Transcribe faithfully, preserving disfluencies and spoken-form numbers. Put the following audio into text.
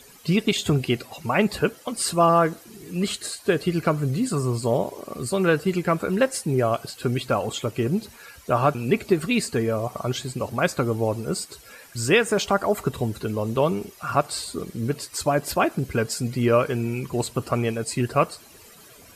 Die Richtung geht auch mein Tipp, und zwar nicht der Titelkampf in dieser Saison, sondern der Titelkampf im letzten Jahr ist für mich da ausschlaggebend. Da hat Nick de Vries, der ja anschließend auch Meister geworden ist, sehr, sehr stark aufgetrumpft in London, hat mit zwei zweiten Plätzen, die er in Großbritannien erzielt hat,